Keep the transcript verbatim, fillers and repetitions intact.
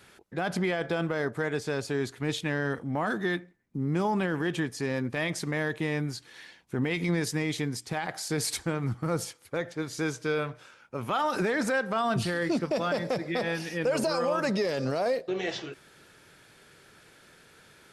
Not to be outdone by her predecessors, Commissioner Margaret Milner Richardson thanks Americans for making this nation's tax system the most effective system. Vol- There's that voluntary compliance again. In There's the that world. word again, right? Let me ask you.